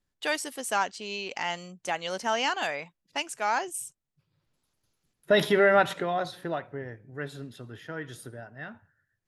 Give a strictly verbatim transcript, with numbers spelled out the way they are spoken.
Joseph Versace and Daniel Italiano. Thanks, guys. Thank you very much, guys. I feel like we're residents of the show just about now.